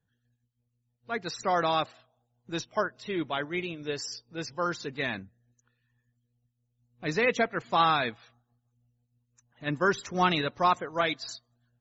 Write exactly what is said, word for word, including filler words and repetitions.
I'd like to start off this part two by reading this, this verse again. Isaiah chapter five and verse twenty, the prophet writes,